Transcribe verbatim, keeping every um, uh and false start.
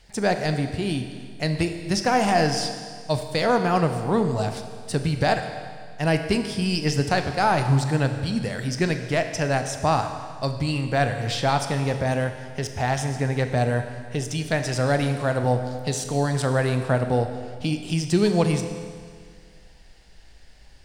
back-to-back M V P, and they, this guy has a fair amount of room left to be better. And I think he is the type of guy who's going to be there. He's going to get to that spot of being better. His shot's going to get better. His passing's going to get better. His defense is already incredible. His scoring's already incredible. He he's doing what he's